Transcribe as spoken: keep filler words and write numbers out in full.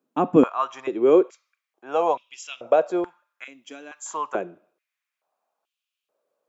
Upper Aljunied Road, Lorong Pisang Batu, and Jalan Sultan.